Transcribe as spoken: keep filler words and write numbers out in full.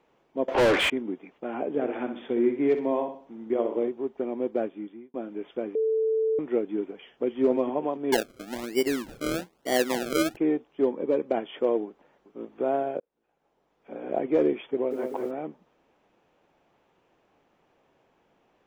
ما پارچین بودیم و در همسایگی ما یه آقایی بود به نام وزیری، مهندس وزیری، رادیو داشت و جمعه ها ما میرفتیم منظره برنامه‌ای که جمعه برای بچه ها بود و اگر اشتباه نکنم